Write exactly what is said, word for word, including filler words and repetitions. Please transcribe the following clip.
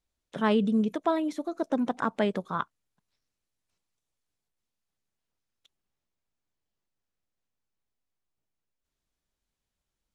riding gitu paling suka ke tempat apa itu, Kak?